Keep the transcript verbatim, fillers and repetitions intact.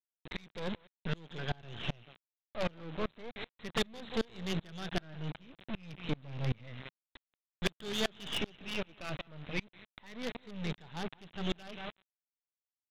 पर रोक लगा रही है और लोगों से सितंबर से इन्हें जमा कराने की अपील की जा रही है। विक्टोरिया के क्षेत्रीय विकास मंत्री हैरियट सिंह ने कहा कि सामुदायिक